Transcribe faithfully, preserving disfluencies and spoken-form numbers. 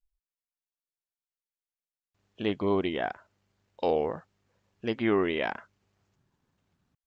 Liguria or Liguria.